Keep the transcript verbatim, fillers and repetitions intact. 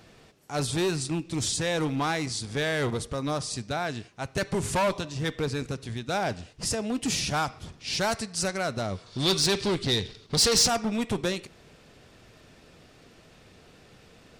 às vezes não trouxeram mais verbas para a nossa cidade, até por falta de representatividade, isso é muito chato, chato e desagradável. Vou dizer por quê. Vocês sabem muito bem que